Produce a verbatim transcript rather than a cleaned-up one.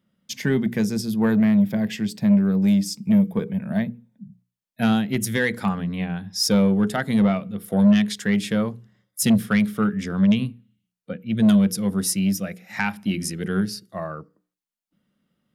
It's true because this is where manufacturers tend to release new equipment, right? Uh, it's very common, yeah. So we're talking about the Formnext trade show. It's in Frankfurt, Germany. But even though it's overseas, like half the exhibitors are